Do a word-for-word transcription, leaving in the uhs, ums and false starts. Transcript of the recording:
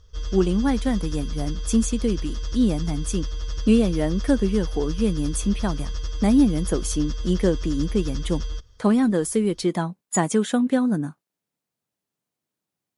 《武林外传》的演员今昔对比，一言难尽。女演员个个越活越年轻漂亮，男演员走形一个比一个严重。同样的岁月之刀，咋就双标了呢？